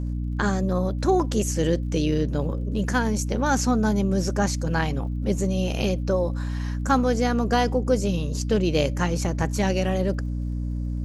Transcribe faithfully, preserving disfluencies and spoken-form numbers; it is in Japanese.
あの、登記するっていうのに関してはそんなに難しくないの。別に、えっと、カンボジアも外国人一人で会社立ち上げられる